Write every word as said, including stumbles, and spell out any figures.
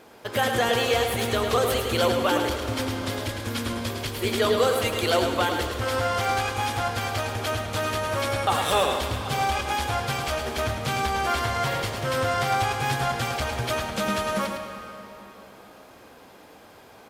Katalia sitongozi kila upande, sitongozi kila upande. Aha.